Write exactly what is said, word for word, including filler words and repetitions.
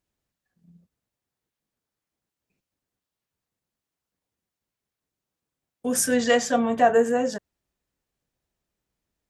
O SUS deixa muito a desejar.